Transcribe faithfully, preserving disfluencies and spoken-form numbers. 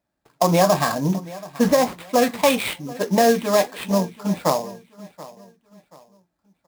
On the other hand, possessed flotation but no directional control.